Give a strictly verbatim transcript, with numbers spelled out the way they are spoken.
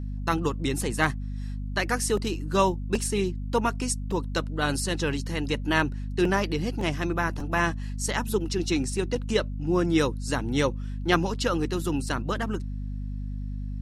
tăng đột biến xảy ra. Tại các siêu thị Go, Bixi, Topmarket thuộc tập đoàn Central Retail Việt Nam, từ nay đến hết ngày hai mươi ba tháng ba sẽ áp dụng chương trình siêu tiết kiệm mua nhiều, giảm nhiều nhằm hỗ trợ người tiêu dùng giảm bớt áp lực